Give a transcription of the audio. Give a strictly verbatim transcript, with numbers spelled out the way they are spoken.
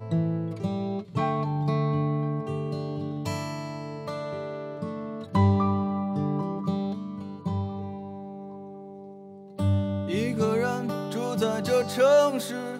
一个人住在这城市，